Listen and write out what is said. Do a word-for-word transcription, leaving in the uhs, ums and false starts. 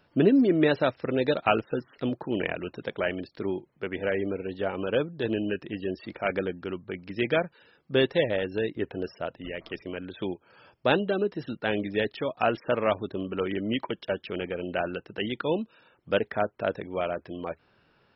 ምንም የሚያሳፍር ነገር አልፈጸምኩም ነው ያሉት ጠቅላይ ሚኒስትሩ በብሔራዊ መረጃ መረብ ደህንነት ኤጀንሲ ካገለገሉበት ጊዜ ጋር በተያያዘ የተነሳ ጥያቄ ሲመልሱ በአንድ ዓመት የስልጣን ጊዜያቸው አልሰራሁትም ብለው የሚቆጫቸው ነገር እንዳለ ተጠይቀውም በርካታ ተግባራትን